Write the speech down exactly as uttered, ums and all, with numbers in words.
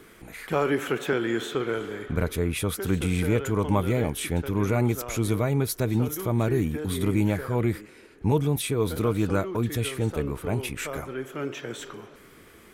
Bracia i siostry, dziś wieczór, odmawiając święty różaniec, przyzywajmy wstawiennictwa Maryi, uzdrowienia chorych, modląc się o zdrowie dla Ojca Świętego Franciszka.